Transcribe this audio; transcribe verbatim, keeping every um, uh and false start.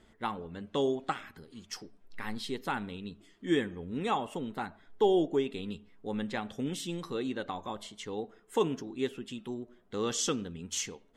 让我们都大得益处。感谢赞美你，愿荣耀颂赞都归给你。我们将同心合意的祷告祈求，奉主耶稣基督得胜的名求。